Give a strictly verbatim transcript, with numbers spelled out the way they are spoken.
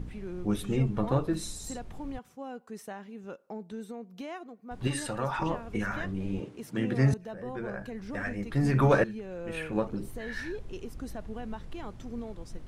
واثنين بطاطس. دي الصراحة يعني من بتنزل يعني بتنزل جوه قلبي مش في بطني.